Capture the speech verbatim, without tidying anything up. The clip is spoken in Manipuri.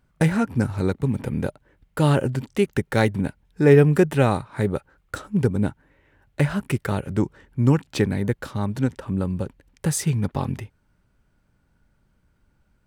ꯑꯩꯍꯥꯛꯅ ꯍꯜꯂꯛꯄ ꯃꯇꯝꯗ ꯀꯥꯔ ꯑꯗꯨ ꯇꯦꯛꯇ-ꯀꯥꯏꯗꯅ ꯂꯩꯔꯝꯒꯗ꯭ꯔꯥ ꯍꯥꯏꯕ ꯈꯪꯗꯕꯅ ꯑꯩꯍꯥꯛꯀꯤ ꯀꯥꯔ ꯑꯗꯨ ꯅꯣꯔꯊ ꯆꯦꯟꯅꯥꯏꯗ ꯈꯥꯝꯗꯨꯅ ꯊꯝꯂꯝꯕ ꯇꯁꯦꯡꯅ ꯄꯥꯝꯗꯦ ꯫